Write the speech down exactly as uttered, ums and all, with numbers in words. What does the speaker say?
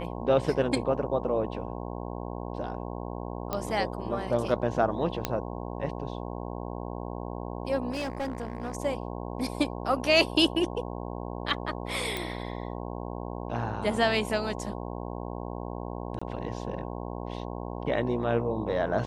doce, treinta y cuatro, cuatro, ocho. O sea, O sea, no, como no es tengo que que... pensar mucho. O sea, estos. Dios mío, ¿cuánto? No sé. Ok. Ya Ah, sabéis, son ocho. no puede ser. ¿Qué animal bombea las